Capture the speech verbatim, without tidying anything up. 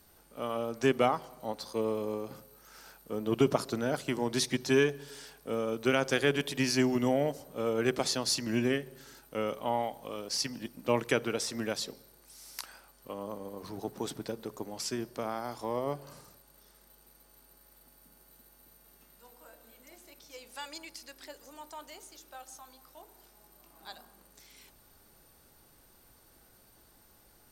un débat entre euh, nos deux partenaires qui vont discuter euh, de l'intérêt d'utiliser ou non euh, les patients simulés euh, en, euh, simul- dans le cadre de la simulation. Euh, je vous propose peut-être de commencer par... Euh... Donc euh, l'idée c'est qu'il y ait vingt minutes de présentation. Vous m'entendez si je parle sans micro ? Alors.